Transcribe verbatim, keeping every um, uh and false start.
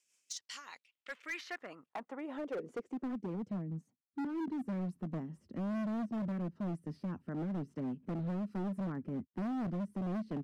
pack for free shipping and three hundred sixty-five day returns. Mom deserves the best, and there's no better place to shop for Mother's Day than Whole Foods Market. They're a destination